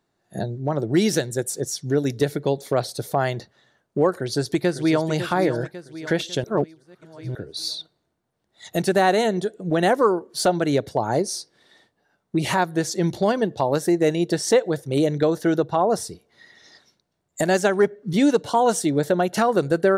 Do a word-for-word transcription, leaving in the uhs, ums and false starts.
And one of the reasons it's it's really difficult for us to find workers is because we only hire Christian workers. And to that end, whenever somebody applies, we have this employment policy. They need to sit with me and go through the policy. And as I review the policy with them, I tell them that there